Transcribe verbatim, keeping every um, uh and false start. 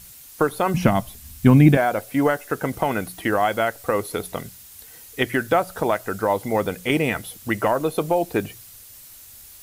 For some shops, you'll need to add a few extra components to your I VAC Pro system. If your dust collector draws more than eight amps, regardless of voltage,